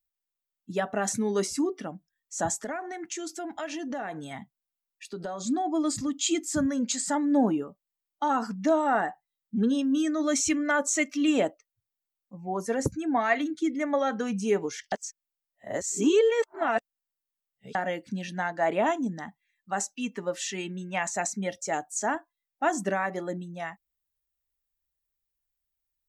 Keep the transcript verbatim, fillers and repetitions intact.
Я проснулась утром со странным чувством ожидания, что должно было случиться нынче со мною. Ах, да, мне минуло семнадцать лет. Возраст немаленький для молодой девушки. Старая княжна Горянина, воспитывавшая меня со смерти отца, поздравила меня.